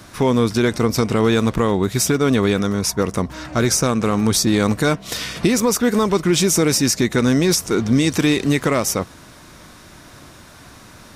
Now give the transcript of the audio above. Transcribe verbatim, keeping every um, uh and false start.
Фону с директором Центра военно-правовых исследований, военным экспертом Александром Мусиенко. И из Москвы к нам подключится российский экономист Дмитрий Некрасов.